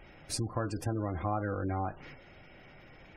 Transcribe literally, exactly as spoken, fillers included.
some cards that tend to run hotter or not.